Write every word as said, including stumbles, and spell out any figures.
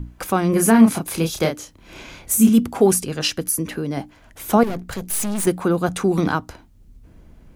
vollen Gesang verpflichtet. Sie liebkost ihre Spitzentöne, feuert präzise Koloraturen ab.